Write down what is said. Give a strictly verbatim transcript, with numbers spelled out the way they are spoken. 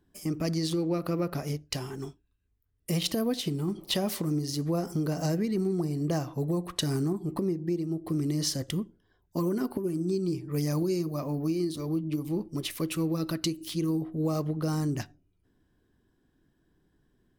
empagi z'Obwakabaka ettaano. Ekitabo kino kyafulumizibwa nga abiri mu mwenda ogwokutaano nkumi bbiri mu kkumi n'esatu olunaku lwennyini lwe yaweebwa obuyinza obujjuvu mu kifo ky'Obwakatikkiro wa Buganda.